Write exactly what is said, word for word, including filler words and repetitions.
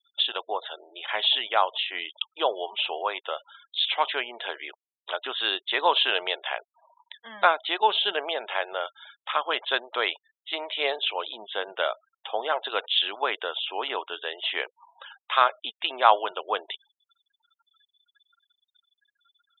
试的过程，你还是要去用我们所谓的 structural interview， 啊，就是结构式的面谈。嗯，那结构式的面谈呢，它会针对今天所应征的同样这个职位的所有的人选，他一定要问的问题。